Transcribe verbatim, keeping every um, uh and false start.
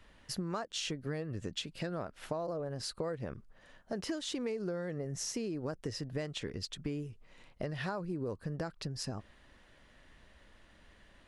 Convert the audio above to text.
is much chagrined that she cannot follow and escort him, until she may learn and see what this adventure is to be, and how he will conduct himself.